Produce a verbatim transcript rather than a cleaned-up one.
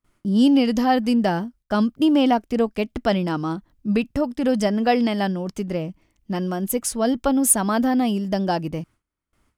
ಈ ನಿರ್ಧಾರದಿಂದ ಕಂಪ್ನಿ ಮೇಲಾಗ್ತಿರೋ ಕೆಟ್ಟ್ ಪರಿಣಾಮ, ಬಿಟ್ಹೋಗ್ತಿರೋ ಜನ್ಗಳ್ನೆಲ್ಲ ನೋಡ್ತಿದ್ರೆ ನನ್ ಮನ್ಸಿಗ್ ಸ್ವಲ್ಪನೂ ಸಮಾಧಾನ ಇಲ್ದಂಗಾಗಿದೆ.